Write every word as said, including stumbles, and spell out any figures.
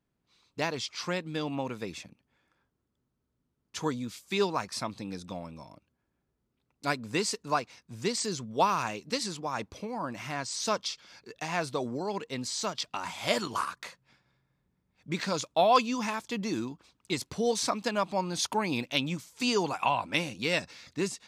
That is treadmill motivation, to where you feel like something is going on. Like this, like this is why, this is why porn has such, has the world in such a headlock. Because all you have to do is pull something up on the screen and you feel like, oh man, yeah, this,